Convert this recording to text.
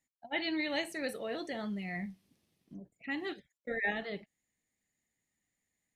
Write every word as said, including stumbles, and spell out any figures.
Oh, I didn't realize there was oil down there. It's kind of sporadic.